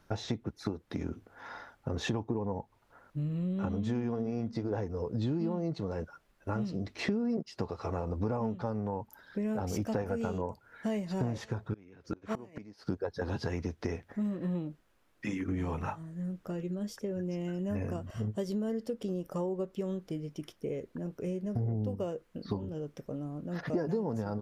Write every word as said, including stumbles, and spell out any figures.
ラシックツーっていうあの白黒のあのじゅうよんインチぐらいのじゅうよんインチもないな、うん、きゅうインチとかかな、あのブラウン管の、うん、あの一体型の四角いやつ、フロッピーディスクガチャガチャ入れて、はい、うんうんっていうような。なんかありましたよね。なんか始まる時に顔がピョンって出てきて、なんかえー、なんか音がどんなだったかな。うん、なんかいやでもね、あの